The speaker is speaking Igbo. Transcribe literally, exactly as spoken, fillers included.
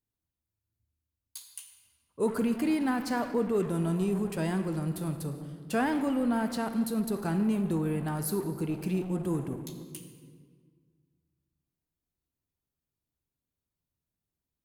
Okirikiri na-acha odo odo nọ n'ihu triangle ntụ ntụ. Triangle na-acha ntụ ntụ ka nne m dowere n'azụ okirikiri odo odo.